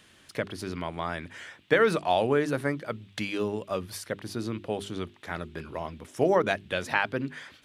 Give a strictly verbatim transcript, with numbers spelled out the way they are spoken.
skepticism online. There is always, I think, a deal of skepticism. Pollsters have kind of been wrong before. That does happen.